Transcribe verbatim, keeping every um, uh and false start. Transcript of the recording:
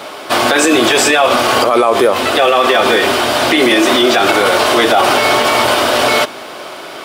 但是你就是要把它捞掉，要捞掉，对，避免是影响这个味道。